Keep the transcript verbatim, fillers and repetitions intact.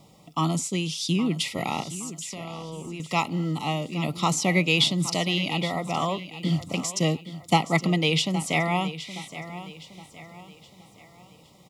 honestly huge honestly, for us. Huge so for us. We've gotten a you know cost segregation study under our belt, thanks to that recommendation, Sarah.